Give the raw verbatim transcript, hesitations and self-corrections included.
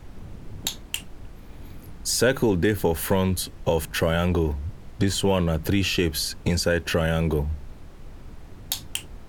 Circle dey for front of triangle. This one na three shapes inside triangle.